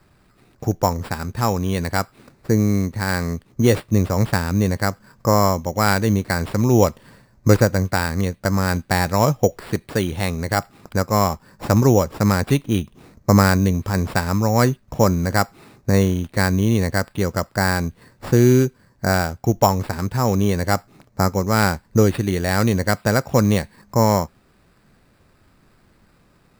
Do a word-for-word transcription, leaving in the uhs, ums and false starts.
คูปองสามเท่านี้นะครับซึ่งทาง Yes หนึ่ง สอง สามเนี่ยนะครับก็บอกว่าได้มีการสำรวจบริษัทต่างๆเนี่ยประมาณแปดร้อยหกสิบสี่แห่งนะครับแล้วก็สำรวจสมาชิกอีกประมาณ หนึ่งพันสามร้อย คนนะครับในการนี้นี่นะครับเกี่ยวกับการซื้อคูปองสามเท่านี้นะครับปรากฏว่าโดยเฉลี่ยแล้วเนี่ยนะครับแต่ละคนเนี่ยก็